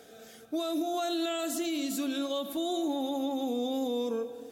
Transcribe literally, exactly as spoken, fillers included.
وهو العزيز الغفور.